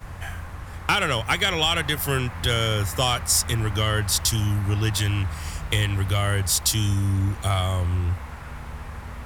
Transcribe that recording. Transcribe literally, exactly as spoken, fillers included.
I don't know. I got a lot of different uh, thoughts in regards to religion, in regards to um,